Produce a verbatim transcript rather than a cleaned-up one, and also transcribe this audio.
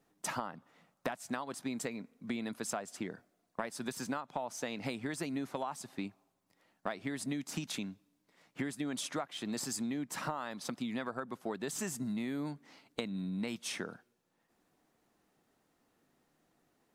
time. That's not what's being taken, being emphasized here, right? So this is not Paul saying, hey, here's a new philosophy, right? Here's new teaching. Here's new instruction. This is new time, something you've never heard before. This is new in nature.